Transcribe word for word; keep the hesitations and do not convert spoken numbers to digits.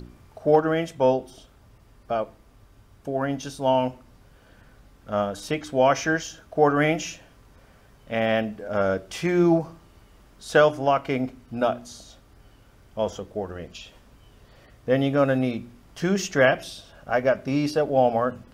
quarter inch bolts, about four inches long, uh, six washers, quarter inch, and uh, two self-locking nuts, also quarter inch. Then you're going to need two straps. I got these at Walmart.